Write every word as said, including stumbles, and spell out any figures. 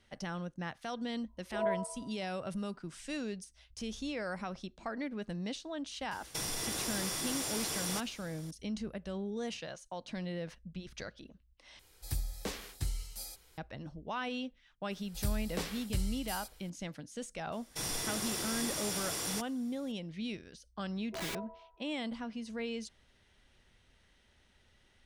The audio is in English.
sat down with Matt Feldman, the founder and C E O of Moku Foods, to hear how he partnered with a Michelin chef to turn king oyster mushrooms into a delicious alternative beef jerky. Up in Hawaii, why he joined a vegan meetup in San Francisco, how he earned over one million views on YouTube, and how he's raised